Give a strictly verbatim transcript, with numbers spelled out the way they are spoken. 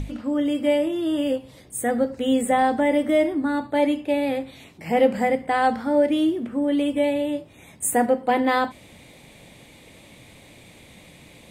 भूल गए सब पिज्जा बर्गर माँ पर के घर भरता भौरी भूल गए सब पना